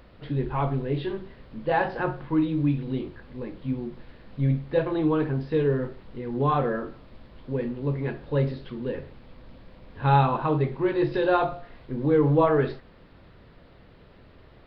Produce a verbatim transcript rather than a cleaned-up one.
to the population, that's a pretty weak link. Like you, you definitely want to consider uh, water when looking at places to live. How how the grid is set up, where water is